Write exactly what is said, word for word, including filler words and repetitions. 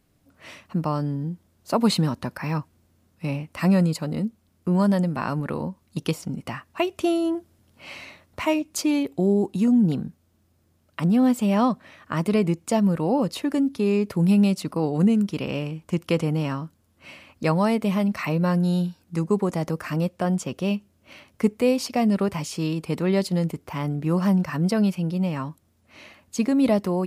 한번 써보시면 어떨까요? 네, 당연히 저는 응원하는 마음으로 있겠습니다. 화이팅! 팔칠오육 님. 안녕하세요. 아들의 늦잠으로 출근길 동행해주고 오는 길에 듣게 되네요. 영어에 대한 갈망이 누구보다도 강했던 제게 그때의 시간으로 다시 되돌려주는 듯한 묘한 감정이 생기네요. 지금이라도